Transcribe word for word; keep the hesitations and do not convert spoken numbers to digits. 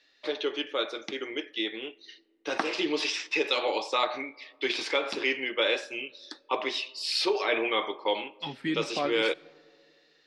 Kann ich dir auf jeden Fall als Empfehlung mitgeben. Tatsächlich muss ich jetzt aber auch sagen, durch das ganze Reden über Essen habe ich so einen Hunger bekommen, auf jeden dass Fall. ich mir